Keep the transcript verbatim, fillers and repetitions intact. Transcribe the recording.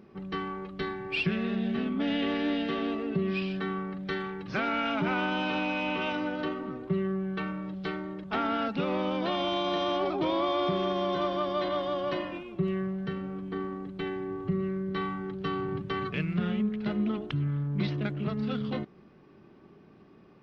עיניים קטנות מסתכלות וחופות